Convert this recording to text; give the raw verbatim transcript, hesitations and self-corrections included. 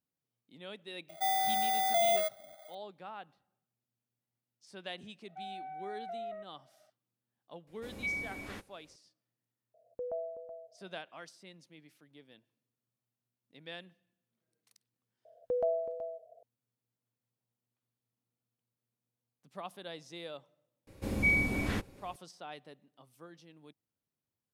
You know, like, he needed to be all God so that he could be worthy enough, a worthy sacrifice, so that our sins may be forgiven. Amen? The prophet Isaiah prophesied that a virgin would